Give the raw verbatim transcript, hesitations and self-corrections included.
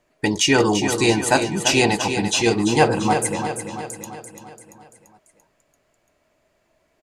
Pentsiodun guztientzat gutxieneko pentsio duina bermatzea.